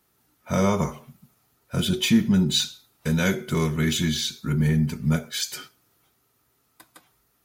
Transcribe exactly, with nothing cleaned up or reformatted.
However, his achievements in outdoor races remained mixed.